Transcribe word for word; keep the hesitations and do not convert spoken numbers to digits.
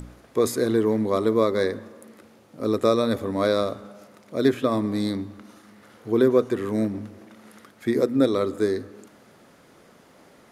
बस अहले रोम गालिब आ गए। अल्लाह ताला ने फरमाया अलिफ लाम मीम गुलिबतिर रूम फ़ी अदनल अर्ज़